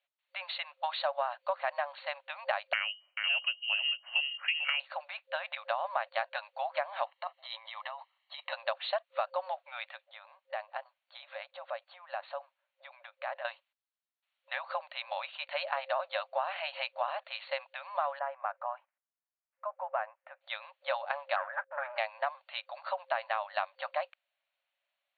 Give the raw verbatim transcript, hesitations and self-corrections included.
Tiên sinh Osawa có khả năng xem tướng đại tạo. Ai không biết tới điều đó mà chả cần cố gắng học tập gì nhiều đâu. Chỉ cần đọc sách và có một người thực dưỡng, đàn anh, chỉ vẽ cho vài chiêu là xong, dùng được cả đời. Nếu không thì mỗi khi thấy ai đó dở quá hay hay quá thì xem tướng mau lai mà coi. Có cô bạn thực dưỡng giàu ăn gạo lắc nuôi ngàn năm thì cũng không tài nào làm cho cái